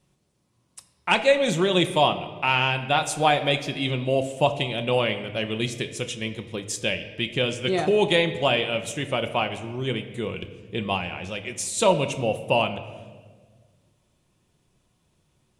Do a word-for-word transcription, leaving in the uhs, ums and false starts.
Our game is really fun, and that's why it makes it even more fucking annoying that they released it in such an incomplete state, because the yeah. core gameplay of Street Fighter five is really good in my eyes. Like, it's so much more fun.